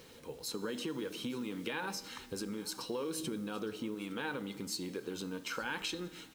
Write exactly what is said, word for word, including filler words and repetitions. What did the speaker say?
pole. So right here we have helium gas. As it moves close to another helium atom, you can see that there's an attraction